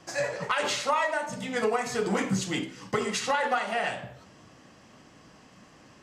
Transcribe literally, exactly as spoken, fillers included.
I tried not to give you the Wednesday of the week this week, but you tried my hand.